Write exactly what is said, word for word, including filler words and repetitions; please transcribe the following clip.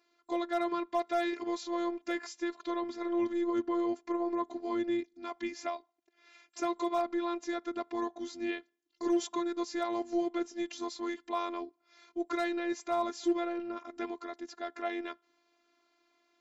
Kolega Roman Pataj vo svojom texte, v ktorom zhrnul vývoj bojov v prvom roku vojny, napísal: celková bilancia teda po roku znie: Rusko nedosiahlo vôbec nič zo svojich plánov. Ukrajina je stále suverénna a demokratická krajina.